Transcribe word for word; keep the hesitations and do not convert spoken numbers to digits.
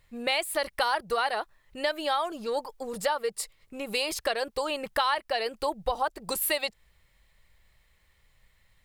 ਮੈਂ ਸਰਕਾਰ ਦੁਆਰਾ ਨਵਿਆਉਣਯੋਗ ਊਰਜਾ ਵਿੱਚ ਨਿਵੇਸ਼ ਕਰਨ ਤੋਂ ਇਨਕਾਰ ਕਰਨ ਤੋਂ ਬਹੁਤ ਗੁੱਸੇ ਵਿੱਚ